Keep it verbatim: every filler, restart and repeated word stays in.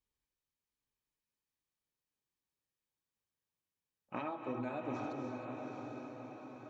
Ah, pues nada, pues